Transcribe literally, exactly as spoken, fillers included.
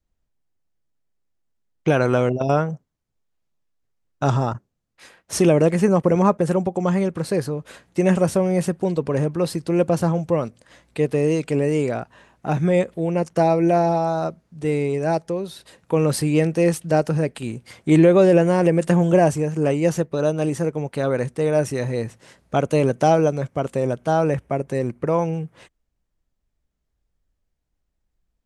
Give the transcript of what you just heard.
Claro, la verdad, ajá. Sí, la verdad que si nos ponemos a pensar un poco más en el proceso, tienes razón en ese punto. Por ejemplo, si tú le pasas un prompt que te di- que le diga, hazme una tabla de datos con los siguientes datos de aquí, y luego de la nada le metes un gracias, la I A se podrá analizar como que, a ver, este gracias es parte de la tabla, no es parte de la tabla, es parte del prompt.